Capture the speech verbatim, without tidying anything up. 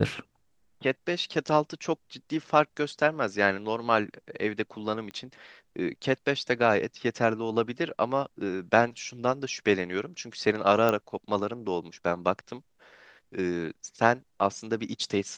Cat beş, Cat altı çok ciddi fark göstermez. Yani normal evde kullanım için e, Cat beş de gayet yeterli olabilir ama e, ben şundan da şüpheleniyorum. Çünkü senin ara ara kopmaların da olmuş. Ben baktım. E, sen aslında bir iç